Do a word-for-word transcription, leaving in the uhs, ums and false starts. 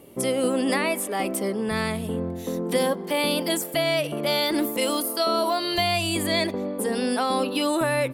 Do nights like tonight. The pain is fading, feels so amazing to know you hurt